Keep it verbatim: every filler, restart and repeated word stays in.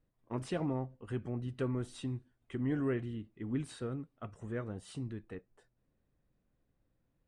Entièrement, répondit Tom Austin, que Mulrady et Wilson approuvèrent d'un signe de tête.